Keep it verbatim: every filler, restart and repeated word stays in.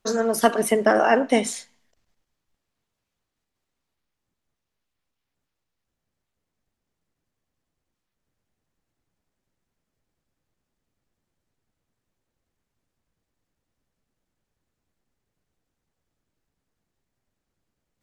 no nos ha presentado antes.